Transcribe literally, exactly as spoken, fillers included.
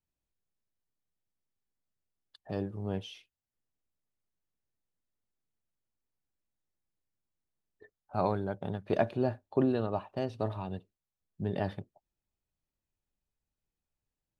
حلو ماشي. هقول لك انا في اكله كل ما بحتاج بروح اعملها من الاخر.